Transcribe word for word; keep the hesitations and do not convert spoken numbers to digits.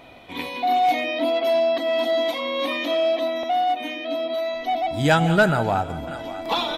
Yang Lanawagam.